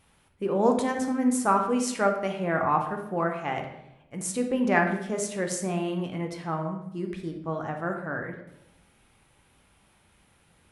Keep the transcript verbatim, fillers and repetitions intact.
The old gentleman softly stroked the hair off her forehead, and stooping down he kissed her, saying in a tone few people ever heard,